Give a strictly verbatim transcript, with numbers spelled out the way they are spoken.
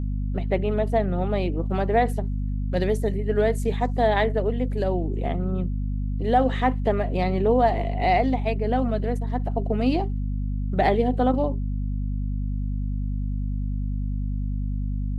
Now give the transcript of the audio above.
محتاجين مثلا ان هم يروحوا مدرسة. المدرسة دي دلوقتي حتى عايزة اقولك لو يعني لو حتى ما- يعني اللي هو اقل حاجة، لو مدرسة حتى حكومية بقى ليها طلبات.